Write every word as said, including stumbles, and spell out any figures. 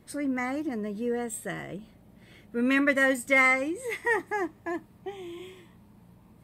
Actually made in the U S A. Remember those days?